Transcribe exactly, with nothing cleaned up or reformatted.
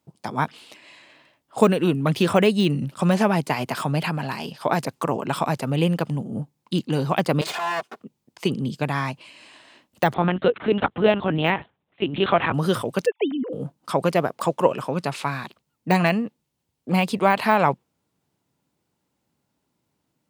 แต่ว่าคนอื่นๆบางทีเขาได้ยินเขาไม่สบายใจแต่เขาไม่ทำอะไรเขาอาจจะโกรธแล้วเขาอาจจะไม่เล่นกับหนูอีกเลยเขาอาจจะไม่ชอบสิ่งนี้ก็ได้แต่พอมันเกิดขึ้นกับเพื่อนคนนี้สิ่งที่เขาทำก็คือเขาก็จะตีหนูเขาก็จะแบบเขาโกรธแล้วเขาก็จะฟาดดังนั้นแม่คิดว่าถ้าเรา